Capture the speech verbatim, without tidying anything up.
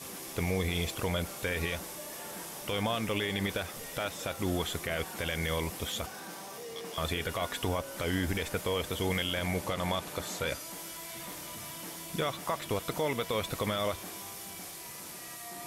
muihin instrumentteihin. Ja toi mandoliini, mitä tässä duossa käyttelen, niin on ollut tossa on siitä kaksituhattayksitoista suunnilleen mukana matkassa. Ja, ja kaksituhattakolmetoista, kun me alettiin